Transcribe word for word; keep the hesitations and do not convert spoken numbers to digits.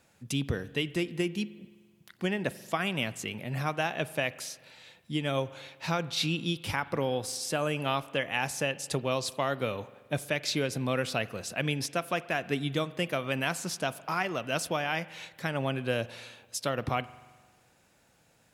deeper. They they they deep went into financing and how that affects, you know, how G E Capital selling off their assets to Wells Fargo affects you as a motorcyclist. I mean, stuff like that that you don't think of, and that's the stuff I love. That's why I kind of wanted to start a podcast.